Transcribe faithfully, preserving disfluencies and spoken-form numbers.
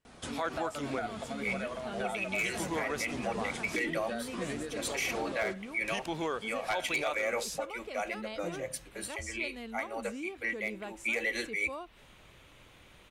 Hardworking women. People who are risking their lives. Just to show that, you know, people who are you're actually aware of what you've done in the projects. Because generally, I know that people tend to be a little vague.